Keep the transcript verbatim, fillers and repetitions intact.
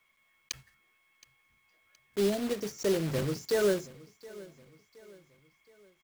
The end of the cylinder was still as